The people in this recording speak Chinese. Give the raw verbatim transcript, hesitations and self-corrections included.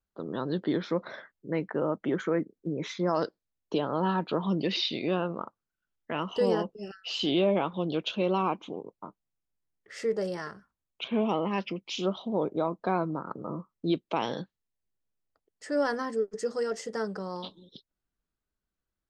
怎么样？就比如说那个，比如说你是要点了蜡烛，然后你就许愿嘛，然对呀，后对呀，许愿，然后你就吹蜡烛嘛，是的呀。吹完蜡烛之后要干嘛呢？一般吹完蜡烛之后要吃蛋糕。